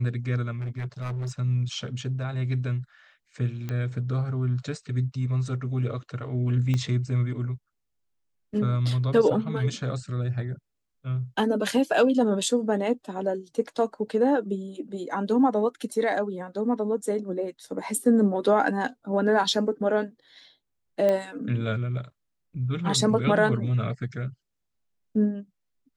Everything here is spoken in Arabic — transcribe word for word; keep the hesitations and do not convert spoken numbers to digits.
الرجالة لما الرجالة بتلعب مثلا ش- بشدة عالية جدا في ال... في الظهر والتشست، بيدي منظر رجولي أكتر، أو الفي شيب زي ما بيقولوا. مم. فالموضوع طب بصراحة أمال، مش هيأثر على أي حاجة. آه. انا بخاف قوي لما بشوف بنات على التيك توك وكده بي... بي... عندهم عضلات كتيرة قوي، عندهم عضلات زي الولاد، فبحس ان الموضوع، انا هو انا عشان بتمرن، أم... لا لا لا، دول عشان بياخدوا بتمرن. هرمون على فكرة. مم.